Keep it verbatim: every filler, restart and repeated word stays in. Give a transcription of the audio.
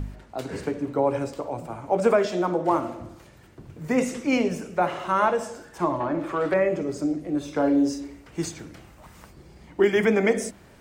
uh, the perspective God has to offer. Observation number one. This is the hardest time for evangelism in Australia's history. We live in the midst